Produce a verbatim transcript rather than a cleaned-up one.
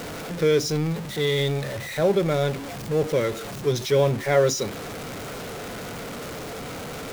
person in Haldimand, Norfolk was John Harrison.